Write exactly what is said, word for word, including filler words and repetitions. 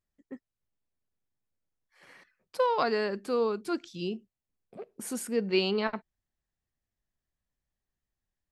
Estou, olha, estou estou aqui, sossegadinha,